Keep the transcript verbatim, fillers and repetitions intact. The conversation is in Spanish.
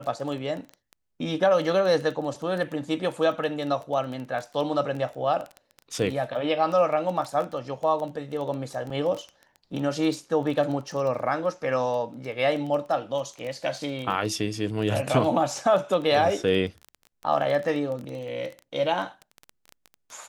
pasé muy bien. Y claro, yo creo que desde como estuve desde el principio fui aprendiendo a jugar mientras todo el mundo aprendía a jugar. Sí. Y acabé llegando a los rangos más altos. Yo jugaba competitivo con mis amigos y no sé si te ubicas mucho los rangos, pero llegué a Immortal dos, que es casi Ay, sí, sí, es muy alto. El rango más alto que hay. Sí. Ahora ya te digo que era...